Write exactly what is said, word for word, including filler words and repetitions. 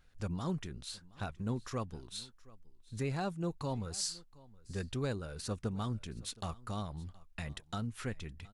The mountains have no troubles. They have no commerce. The dwellers of the mountains are calm and unfretted.